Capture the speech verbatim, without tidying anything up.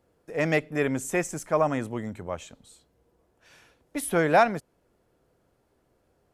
Emeklilerimiz sessiz kalamayız bugünkü başlığımız. Bir söyler misiniz?